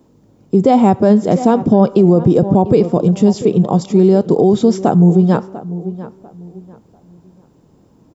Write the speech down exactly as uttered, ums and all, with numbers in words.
If that happens, at some point it will be appropriate for interest rates in Australia to also start moving up